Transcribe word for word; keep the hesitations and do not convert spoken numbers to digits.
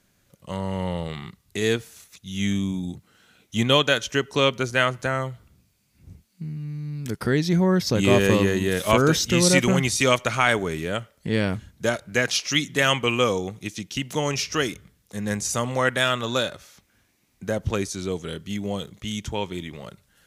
Um, if you, you know that strip club that's downtown? Mm, the Crazy Horse? Like yeah, off of yeah, yeah. First off the, you see the one you see off the highway, yeah? Yeah. That, that street down below, if you keep going straight, and then somewhere down the left, that place is over there, B one, B twelve eighty-one.